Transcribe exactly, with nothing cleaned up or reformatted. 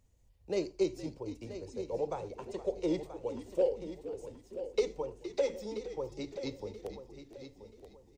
Nay, eighteen point eight percent. Or by article eight point four. eight point eight, eighteen point eight, eight point four.